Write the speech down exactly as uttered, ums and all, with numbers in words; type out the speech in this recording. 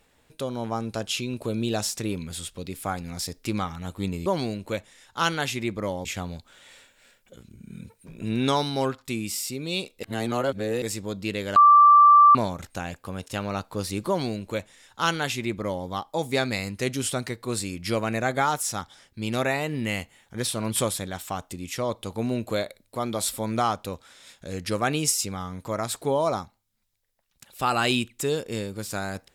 novantacinquemila stream su Spotify in una settimana, quindi comunque Anna ci riprova, diciamo non moltissimi, in ora che si può dire che la morta, ecco, mettiamola così. Comunque Anna ci riprova, ovviamente è giusto anche così, giovane ragazza, minorenne, adesso non so se le ha fatti diciotto, comunque quando ha sfondato eh, giovanissima, ancora a scuola, fa la hit, eh, questa